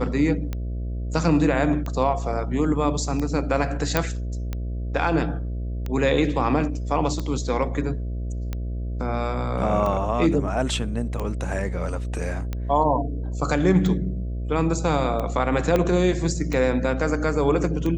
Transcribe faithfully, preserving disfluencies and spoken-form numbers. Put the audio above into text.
فرديه. دخل مدير اعلام القطاع فبيقول له بقى بص يا هندسه، ده انا اكتشفت، ده انا ولقيت وعملت. فانا بصيت له باستغراب كده. ف اه اه، ايه ده ده؟ ما قالش ان انت قلت حاجة ولا بتاع؟ اه. فكلمته قلت له هندسه، فرميتها له كده ايه في وسط الكلام ده كذا كذا، ولادك بتقول